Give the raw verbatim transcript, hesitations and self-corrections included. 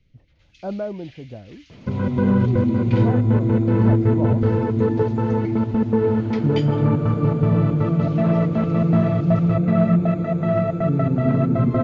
a moment ago.